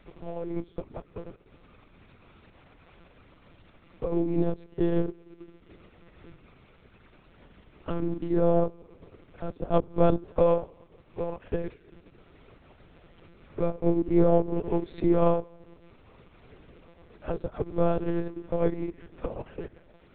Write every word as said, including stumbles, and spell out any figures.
انبیا از اول تا آخر و اولیا و اوصیا از اول تاریخ تا آخر